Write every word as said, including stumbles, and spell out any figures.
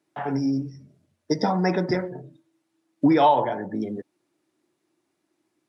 Japanese, it don't make a difference. We all got to be in this.